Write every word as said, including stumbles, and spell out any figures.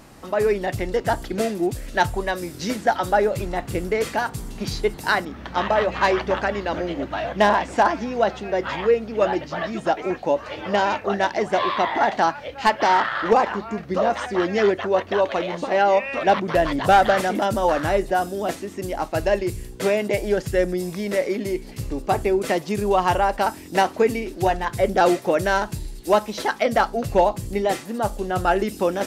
ambayo inatendeka kimungu na kuna miujiza ambayo inatendeka kishetani ambayo haitokani na Mungu. Na sahi wachungaji wengi wamejiingiza huko, na unaweza ukapata hata watu tu binafsi wenyewe tu wakiwa kwa nyumba yao, labda ni baba na mama, wanaweza amua sisi ni afadhali twende hiyo sehemu nyingine ili tupate utajiri wa haraka, na kweli wanaenda huko, na wakishaenda huko ni lazima kuna malipo. Na